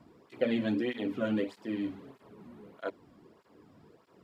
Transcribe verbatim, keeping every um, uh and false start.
You can even do it in Flow next to